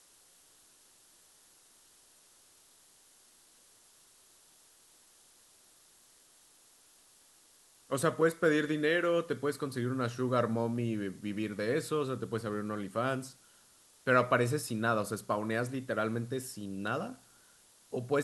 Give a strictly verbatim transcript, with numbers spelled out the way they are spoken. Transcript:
O sea, puedes pedir dinero, te puedes conseguir una sugar mommy y vi- vivir de eso, o sea, te puedes abrir un OnlyFans, pero apareces sin nada, o sea, spawneas literalmente sin nada. O puedes